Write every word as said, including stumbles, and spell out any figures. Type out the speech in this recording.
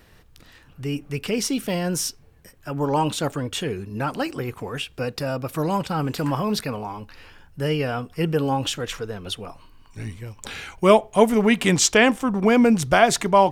The the K C fans were long-suffering too. Not lately, of course, but uh, but for a long time until Mahomes came along, they uh, it had been a long stretch for them as well. There you go. Well, over the weekend, Stanford women's basketball